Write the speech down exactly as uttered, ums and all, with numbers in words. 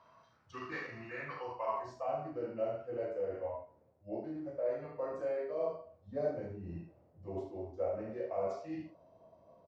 जो कि इंग्लैंड और पाकिस्तान के दरमियान खेला जाएगा वो भी खटाई में पड़ जाएगा या नहीं, दोस्तों जानेंगे आज की